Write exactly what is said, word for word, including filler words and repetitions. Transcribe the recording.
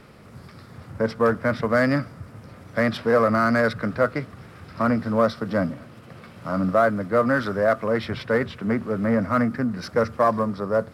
Pittsburgh, Pennsylvania, Paintsville and Inez, Kentucky, Huntington, West Virginia. I'm inviting the governors of the Appalachian states to meet with me in Huntington to discuss problems of that